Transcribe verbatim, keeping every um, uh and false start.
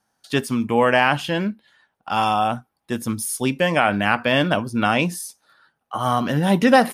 did some door dashing, uh, did some sleeping, got a nap in. That was nice. Um, and then I did that